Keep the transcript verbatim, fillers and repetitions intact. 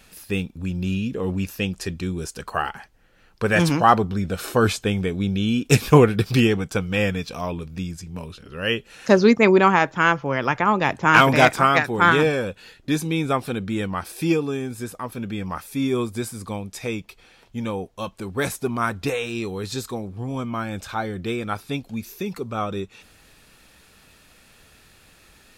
think we need or we think to do is to cry. But that's mm-hmm. probably the first thing that we need in order to be able to manage all of these emotions, right? Because we think we don't have time for it. Like, I don't got time I don't for got that. time got for time. it. Yeah. This means I'm finna be in my feelings. This I'm finna be in my feels. This is going to take, you know, up the rest of my day, or it's just going to ruin my entire day. And I think we think about it.